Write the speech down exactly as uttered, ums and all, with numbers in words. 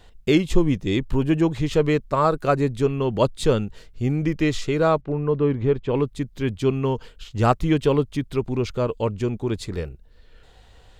এই ছবিতে প্রযোজক হিসাবে তাঁর কাজের জন্য বচ্চন হিন্দিতে সেরা পূর্ণদৈর্ঘ্যের চলচ্চিত্রের জন্য জাতীয় চলচ্চিত্র পুরস্কার অর্জন করেছিলেন।